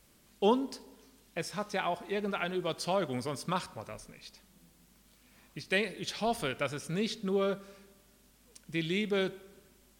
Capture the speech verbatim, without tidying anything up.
Und es hat ja auch irgendeine Überzeugung, sonst macht man das nicht. Ich denke, ich hoffe, dass es nicht nur die Liebe